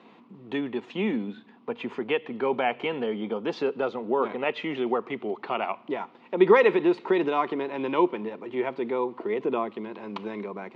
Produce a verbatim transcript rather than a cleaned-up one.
do diffuse, but you forget to go back in there. You go, this doesn't work, right. And that's usually where people will cut out. Yeah, it'd be great if it just created the document and then opened it, but you have to go create the document and then go back